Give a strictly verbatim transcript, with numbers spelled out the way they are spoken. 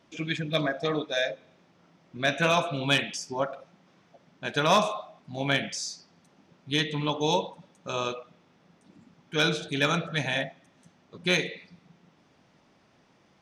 Distribution का method होता है method of moments. What? Method of moments. ये तुम लोग को ट्वेल्थ इलेवेंथ में है। ओके,